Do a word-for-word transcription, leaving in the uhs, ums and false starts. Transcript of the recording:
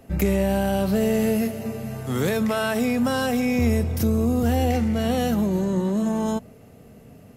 गया वे वे माही माही तू है मैं हूँ।